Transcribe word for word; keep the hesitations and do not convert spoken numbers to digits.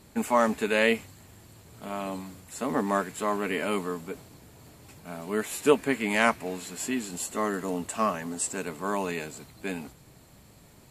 farm today. Um, summer market's already over, but uh, we're still picking apples. The season started on time instead of early as it's been